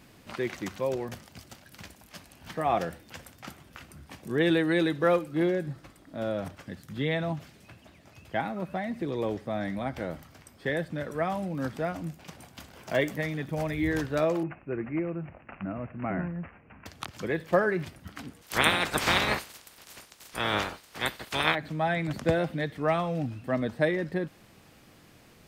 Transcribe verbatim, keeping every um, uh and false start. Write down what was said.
sixty-four. Trotter. Really, really broke good. Uh, it's gentle. Kind of a fancy little old thing, like a chestnut roan or something. eighteen to twenty years old. Is it a gilded? No, it's a mare. Mm. But it's pretty. Got the flax mane and stuff, and it's roan from its head to